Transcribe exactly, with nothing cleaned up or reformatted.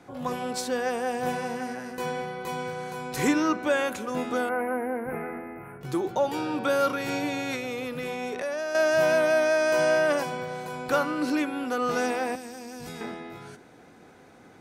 Mangche Thilpek luber Du omberini e Kan hlim na le